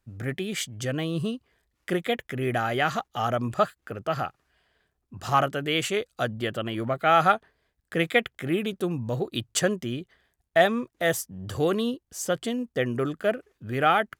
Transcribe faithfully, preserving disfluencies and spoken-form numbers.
ब्रिटिश्जनैः क्रिकेट्क्रीडायाः आरम्भः कृतः, भारतदेशे अद्यतनयुवकाः क्रिकेट् क्रीडितुं बहु इच्छन्ति, एम् एस् धोनी, सचिन् तेण्डुल्कर्, विराट्